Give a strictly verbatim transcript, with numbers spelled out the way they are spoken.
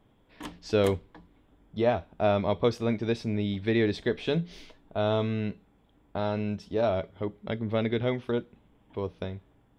So yeah, um, I'll post a link to this in the video description. Um, and yeah, I hope I can find a good home for it. Poor thing.